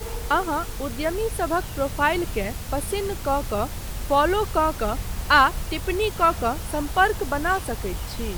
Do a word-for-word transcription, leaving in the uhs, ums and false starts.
अहाँ उद्यमीसभक प्रोफाइलकेँ पसिन्न कऽ कऽ, फॉलो कऽ कऽ आ टिप्पणी कऽ कऽ सम्पर्क बना सकैत छी।